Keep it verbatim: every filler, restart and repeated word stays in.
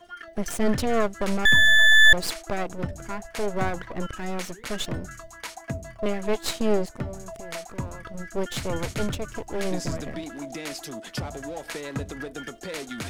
The center of the marble was spread with costly rugs and piles of cushions, their rich hues glowing through the gold with which they were intricately embroidered. This is the beat we dance to. Tribal warfare, let the rhythm prepare you.